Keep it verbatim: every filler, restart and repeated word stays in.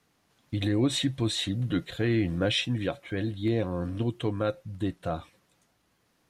Il est aussi possible de créer une machine virtuelle liée à un automate d'état.